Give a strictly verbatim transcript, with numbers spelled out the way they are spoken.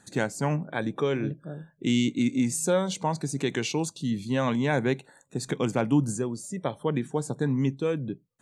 éducation à l'école. Et, et, et ça, je pense que c'est quelque chose qui vient en lien avec qu'est-ce que Osvaldo disait aussi. Parfois, des fois, certaines méthodes